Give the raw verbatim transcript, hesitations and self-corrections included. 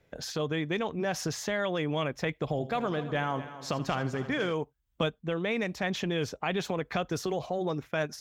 So they, they don't necessarily want to take the whole government down. Sometimes they do, but their main intention is, I just want to cut this little hole in the fence